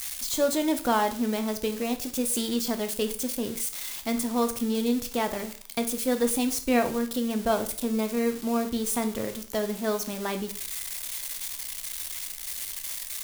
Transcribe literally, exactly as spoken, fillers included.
As children of God, whom it has been granted to see each other face to face, and to hold communion together, and to feel the same Spirit working in both, can never more be sundered, though the hills may lie before